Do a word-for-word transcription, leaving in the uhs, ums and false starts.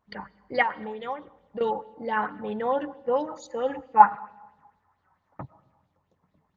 la menor, do, la menor, do, sol, fa.